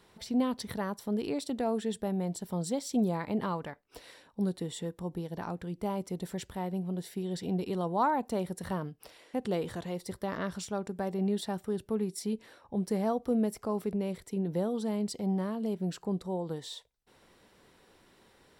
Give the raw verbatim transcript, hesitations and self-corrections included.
vaccinatiegraad van de eerste dosis bij mensen van zestien jaar en ouder. Ondertussen proberen de autoriteiten de verspreiding van het virus in de Illawarra tegen te gaan. Het leger heeft zich daar aangesloten bij de New South Wales politie om te helpen met covid negentien welzijns- en nalevingscontroles.